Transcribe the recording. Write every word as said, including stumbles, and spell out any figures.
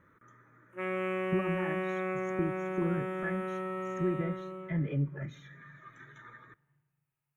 Romesh speaks fluent French, Swedish, and English.